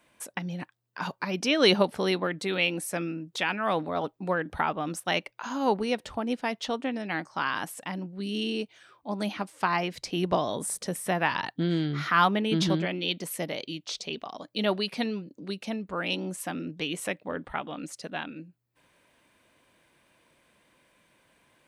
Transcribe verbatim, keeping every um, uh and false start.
I mean, ideally, hopefully, we're doing some general world, word problems like, oh, we have twenty-five children in our class and we only have five tables to sit at. Mm. How many mm-hmm. children need to sit at each table? You know, we can we can bring some basic word problems to them.